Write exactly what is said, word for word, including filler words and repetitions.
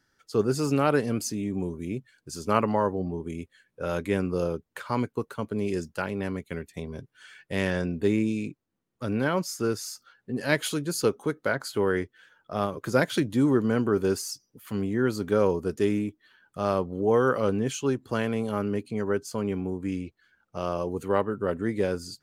So this is not an M C U movie. This is not a Marvel movie. Uh, again, the comic book company is Dynamic Entertainment, and they announced this. And actually, just a quick backstory, because uh, I actually do remember this from years ago, that they uh, were initially planning on making a Red Sonja movie uh, with Robert Rodriguez